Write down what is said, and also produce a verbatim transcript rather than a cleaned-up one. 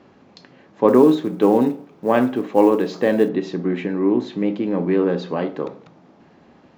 for those who don't want to follow the standard distribution rules making A will is vital